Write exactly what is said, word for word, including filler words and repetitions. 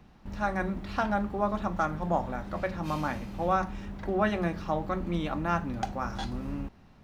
ถ้างั้นถ้างั้นกูว่าก็ทำตามเขาบอกแหละก็ไปทำมาใหม่เพราะว่ากูว่ายังไงเขาก็มีอำนาจเหนือกว่ามึง